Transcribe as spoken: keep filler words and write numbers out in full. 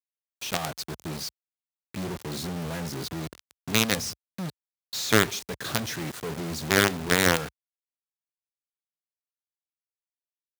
shots with these beautiful zoom lenses. We, Linus searched the country for these very rare